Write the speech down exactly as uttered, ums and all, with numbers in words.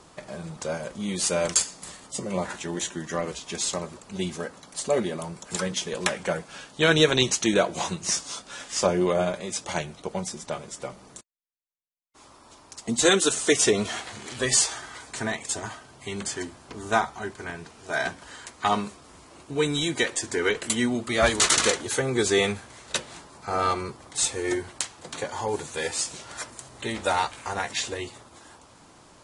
and uh, use um, something like a jewellery screwdriver to just sort of lever it slowly along, and eventually it'll let go. You only ever need to do that once, so uh, it's a pain, but once it's done, it's done. In terms of fitting this connector into that open end there, um, when you get to do it, you will be able to get your fingers in um, to get hold of this, do that, and actually